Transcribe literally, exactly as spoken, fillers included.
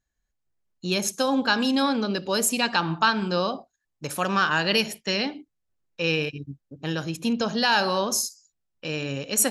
Y es todo un camino en donde podés ir acampando de forma agreste eh, en los distintos lagos. Eh, es